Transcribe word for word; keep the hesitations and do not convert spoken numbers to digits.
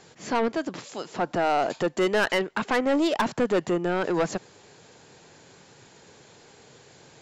So I wanted to put food for the, the dinner, and finally after the dinner, it was a